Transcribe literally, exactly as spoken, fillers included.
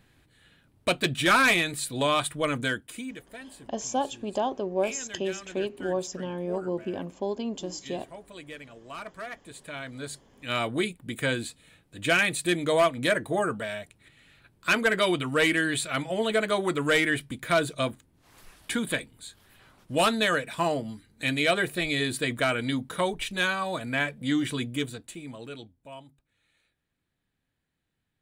But the Giants lost one of their key defensive pieces. As such, we doubt the worst-case trade war scenario will be unfolding just yet. Hopefully getting a lot of practice time this uh, week because the Giants didn't go out and get a quarterback. I'm going to go with the Raiders. I'm only going to go with the Raiders because of two things. One, they're at home, and the other thing is they've got a new coach now, and that usually gives a team a little bump.